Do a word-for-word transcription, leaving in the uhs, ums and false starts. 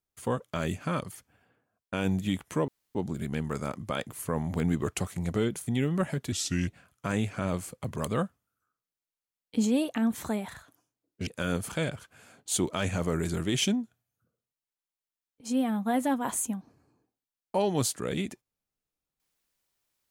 for I have. And you probably remember that back from when we were talking about, when you remember how to say, I have a brother? J'ai un frère. J'ai un frère. So I have a reservation? J'ai une réservation. Almost right.